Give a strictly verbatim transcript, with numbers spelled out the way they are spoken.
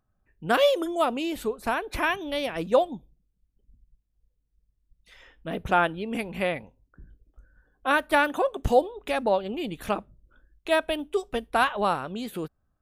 ไหนมึงว่ามีสุสานช้างไงไอ้ยงนายพลานยิ้มแห้งๆอาจารย์ของกับผมแกบอกอย่างนี้นี่ครับแกเป็นตุเป็นตะว่ามีสุ